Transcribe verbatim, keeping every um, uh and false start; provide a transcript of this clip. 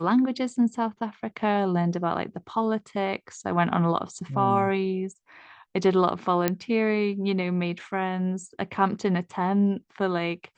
languages in South Africa. I learned about like the politics. I went on a lot of safaris. Mm. I did a lot of volunteering, you know, made friends. I camped in a tent for like